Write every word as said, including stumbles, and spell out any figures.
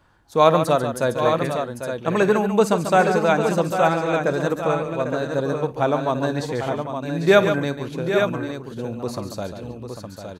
സ്വാഗതം സാർ ഇൻസൈറ്റിലേക്ക്. നമ്മൾ ഇതിനു മുമ്പ് സംസാരിച്ചത് അഞ്ച് സംസ്ഥാനങ്ങളിലെ തെരഞ്ഞെടുപ്പ് വന്ന തെരഞ്ഞെടുപ്പ് ഫലം വന്നതിന് ശേഷം ഇന്ത്യ മുന്നണിയെ കുറിച്ച് മുമ്പ് സംസാരിച്ചു